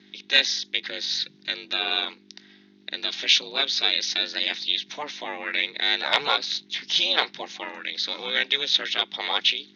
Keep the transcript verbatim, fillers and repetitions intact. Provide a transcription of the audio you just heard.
this because in the in the official website it says that you have to use port forwarding, and I'm not too keen on port forwarding. So what we're gonna do is search up Hamachi.